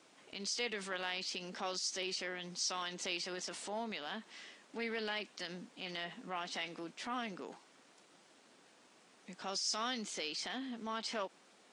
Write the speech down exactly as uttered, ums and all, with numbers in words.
Instead of relating cos theta and sine theta with a formula, we relate them in a right-angled triangle. Because sine theta might help